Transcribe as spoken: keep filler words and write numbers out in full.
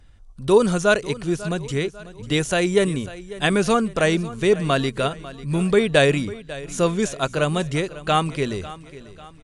दोन हजार एकवीस मध्ये देसाई यांनी ॲमेझॉन प्राइम वेब मालिका मुंबई डायरी सव्वीस अकरा मध्ये काम केले.